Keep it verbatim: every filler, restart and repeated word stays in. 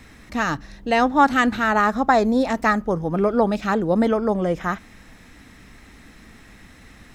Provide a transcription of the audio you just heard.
ค่ะแล้วพอทานพาราเข้าไปนี่อาการปวดหัวมันลดลงไหมคะหรือว่าไม่ลดลงเลยคะ